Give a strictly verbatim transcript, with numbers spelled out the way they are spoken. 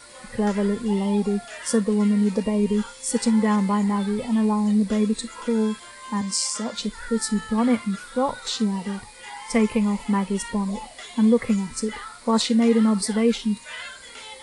"Clever little lady," said the woman with the baby, sitting down by Maggie and allowing the baby to crawl. "And such a pretty bonnet and frock," she added, taking off Maggie's bonnet and looking at it while she made an observation.